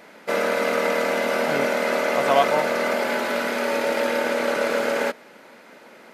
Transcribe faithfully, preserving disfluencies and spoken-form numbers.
Más abajo.